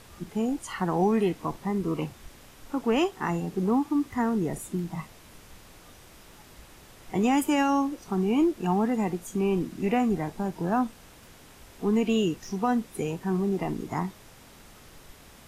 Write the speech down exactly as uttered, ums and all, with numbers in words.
한테 잘 어울릴 법한 노래. 허구의 I have no hometown 이었습니다. 안녕하세요. 저는 영어를 가르치는 유란이라고 하고요. 오늘이 두 번째 강문이랍니다.